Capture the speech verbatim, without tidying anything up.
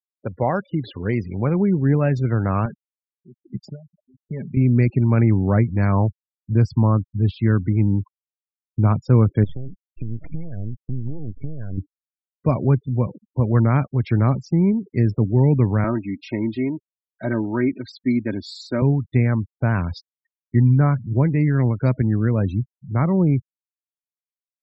the bar keeps raising. Whether we realize it or not, it's not that we can't be making money right now, this month, this year, being not so efficient. You can, you really can. But what, what, what we're not, what you're not seeing is the world around you changing at a rate of speed that is so damn fast. You're not, one day you're going to look up and you realize you not only